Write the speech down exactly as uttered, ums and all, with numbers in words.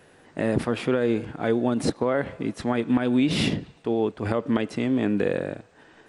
Uh, for sure, I, I want to score. It's my, my wish to, to help my team, and uh,